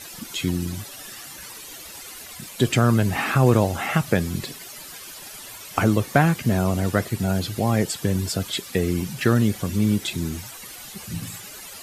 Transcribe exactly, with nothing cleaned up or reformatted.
to determine how it all happened, I look back now and I recognize why it's been such a journey for me to